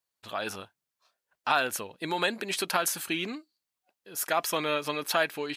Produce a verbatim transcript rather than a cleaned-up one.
Reise. Also, im Moment bin ich total zufrieden. Es gab so eine, so eine Zeit, wo ich